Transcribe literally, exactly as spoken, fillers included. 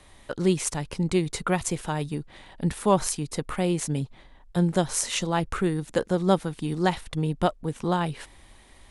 At least I can do to gratify you, and force you to praise me, and thus shall I prove that the love of you left me but with life.